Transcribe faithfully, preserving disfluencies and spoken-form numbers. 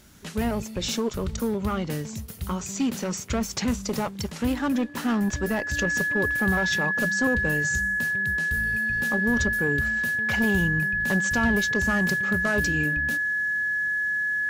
Rails for short or tall riders. Our seats are stress tested up to three hundred pounds with extra support from our shock absorbers. A waterproof, clean, and stylish design to provide you